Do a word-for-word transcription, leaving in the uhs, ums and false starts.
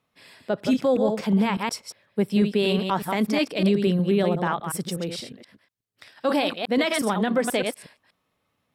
But people will connect with you being authentic and you being real about the situation. Okay, the next one, number six.